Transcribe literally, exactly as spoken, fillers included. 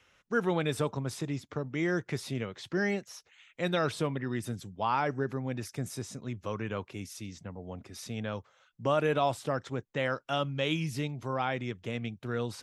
Riverwind is Oklahoma City's premier casino experience, and there are so many reasons why Riverwind is consistently voted O K C's number one casino, but it all starts with their amazing variety of gaming thrills